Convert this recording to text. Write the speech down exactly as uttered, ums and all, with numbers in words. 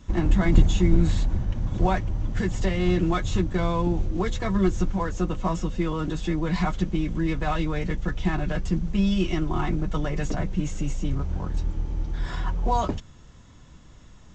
and trying to choose what could stay and what should go, which government supports of the fossil fuel industry would have to be reevaluated for Canada to be in line with the latest I P C C report? Well,